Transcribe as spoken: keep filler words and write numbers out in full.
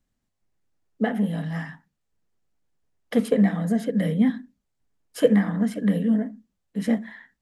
Bạn phải hiểu là cái chuyện nào nó ra chuyện đấy nhá, chuyện nào nó ra chuyện đấy luôn đấy, được chưa?